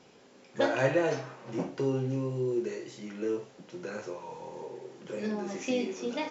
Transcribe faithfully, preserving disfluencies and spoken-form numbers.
but Alia did told you that she love to dance or join the C C A or not